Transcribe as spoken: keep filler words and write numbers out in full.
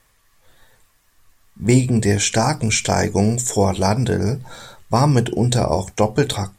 Wegen der starken Steigung vor Landl war mitunter auch Doppeltrakt